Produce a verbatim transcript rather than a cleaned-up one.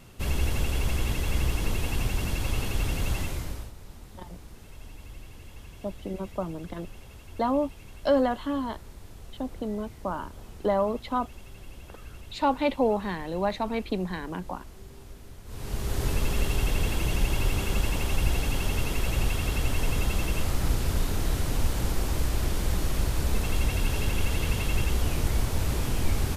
ชอบพิมพ์มากกว่าเหมือนกัน แล้ว เออ แล้วถ้าชอบพิมพ์มากกว่า แล้วชอบ ชอบให้โทรหา หรือว่าชอบให้พิมพ์หามากกว่า?